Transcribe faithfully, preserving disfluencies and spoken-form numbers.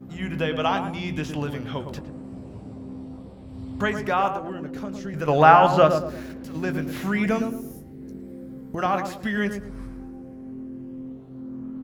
you today, but I need this living hope today. Praise God that we're in a country that allows us to live in freedom. We're not experiencing